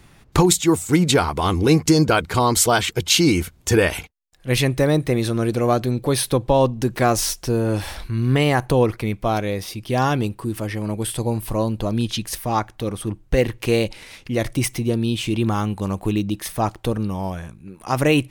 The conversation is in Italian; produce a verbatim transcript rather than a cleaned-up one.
Post your free job on linkedin dot com slash achieve today. Recentemente mi sono ritrovato in questo podcast uh, Mea Talk, mi pare si chiami, in cui facevano questo confronto Amici X Factor sul perché gli artisti di Amici rimangono, quelli di X Factor no. Avrei